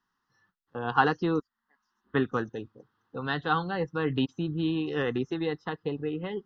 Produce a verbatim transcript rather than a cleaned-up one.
अ, हालांकि उस- बिल्कुल बिल्कुल। तो मैं चाहूंगा इस बार डीसी भी डीसी भी अच्छा खेल रही है।